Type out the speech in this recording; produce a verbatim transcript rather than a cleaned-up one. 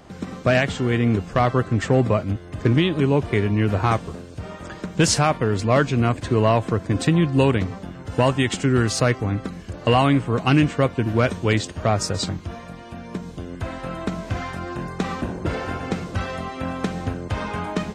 by actuating the proper control button conveniently located near the hopper. This hopper is large enough to allow for continued loading while the extruder is cycling, allowing for uninterrupted wet waste processing.